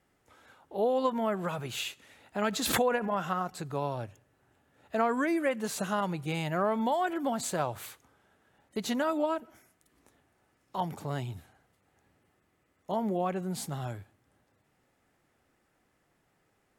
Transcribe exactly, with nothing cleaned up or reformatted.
all of my rubbish. And I just poured out my heart to God. And I reread the psalm again, and I reminded myself that, you know what? I'm clean. I'm whiter than snow.